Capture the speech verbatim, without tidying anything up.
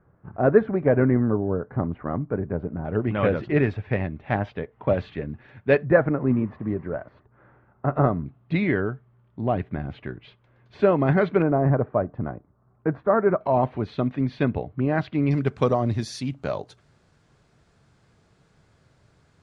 Uh, this week, I don't even remember where it comes from, but it doesn't matter because no, it, doesn't. it is a fantastic question that definitely needs to be addressed. Um, dear Life Masters, so my husband and I had a fight tonight. It started off with something simple, me asking him to put on his seatbelt.